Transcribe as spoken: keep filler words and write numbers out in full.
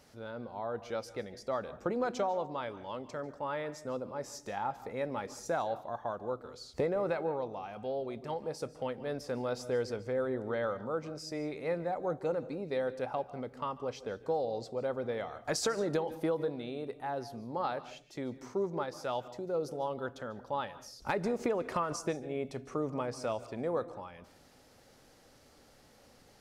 them are just getting started. Pretty much all of my long-term clients know that my staff and myself are hard workers. They know that we're reliable, we don't miss appointments unless there's a very rare emergency, and that we're gonna be there to help them accomplish their goals, whatever they are. I certainly don't feel the need as much to prove myself to those longer-term clients. I do feel a constant need to prove myself to newer clients.